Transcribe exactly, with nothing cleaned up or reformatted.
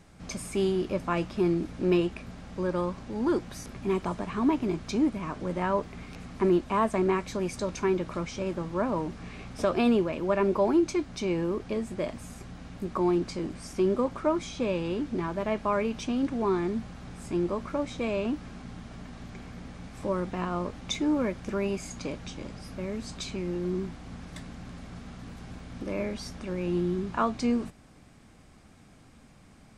to see if I can make little loops. And I thought, but how am I going to do that without, I mean, as I'm actually still trying to crochet the row. So anyway, what I'm going to do is this. I'm going to single crochet, now that I've already chained one, single crochet for about two or three stitches. There's two, there's three. I'll do